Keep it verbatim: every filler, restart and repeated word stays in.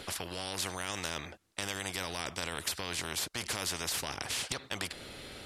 walls around them, and they're going to get a lot better exposures because of this flash. Yep. And be-